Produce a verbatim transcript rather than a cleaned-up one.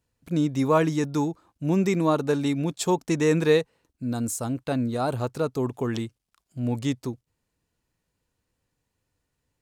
Company ದಿವಾಳಿ ಎದ್ದು ಮುಂದಿನ್ ವಾರ್ದಲ್ಲಿ ಮುಚ್ಚೋಗ್ತಿದೇಂದ್ರೆ ನನ್ ಸಂಕ್ಟನ್ ಯಾರ್ ಹತ್ರ ತೋಡ್ಕೊಳಿ, ಮುಗೀತು.